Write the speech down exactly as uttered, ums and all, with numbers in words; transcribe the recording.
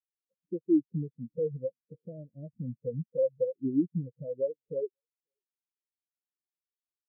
Fisheries Commission President Stefan Asmundsson said that releasing the cargo, quote,